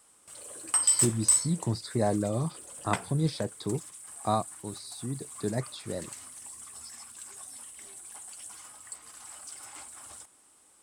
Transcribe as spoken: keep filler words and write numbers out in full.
Celui-ci construit alors un premier château à au sud de l'actuel.